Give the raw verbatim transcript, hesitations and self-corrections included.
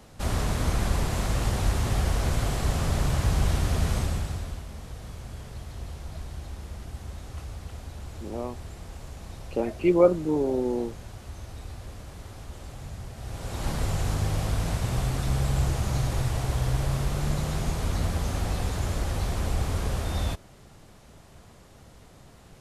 اه كان في برضو.